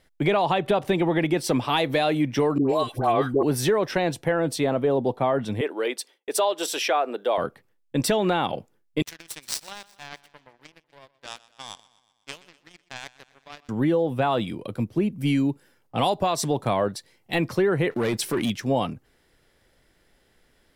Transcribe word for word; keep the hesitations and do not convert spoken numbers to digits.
We get all hyped up thinking we're going to get some high-value Jordan Love card, but with zero transparency on available cards and hit rates, it's all just a shot in the dark. Until now. Introducing Slap Pack from Arena Club dot com, the only repack that provides real value, a complete view on all possible cards, and clear hit rates for each one.